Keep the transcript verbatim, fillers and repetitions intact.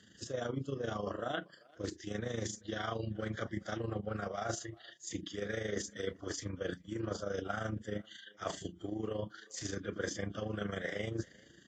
ese hábito de ahorrar, pues tienes ya un buen capital, una buena base. Si quieres eh, pues invertir más adelante, a futuro, si se te presenta una emergencia,